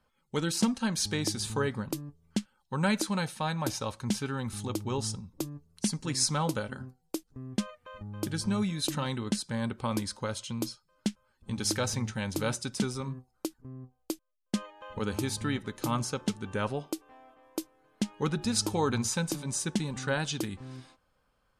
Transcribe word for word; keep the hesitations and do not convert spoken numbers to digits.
Whether sometimes space is fragrant, or nights when I find myself considering Flip Wilson simply smell better. It is no use trying to expand upon these questions in discussing transvestitism, or the history of the concept of the devil, or the discord and sense of incipient tragedy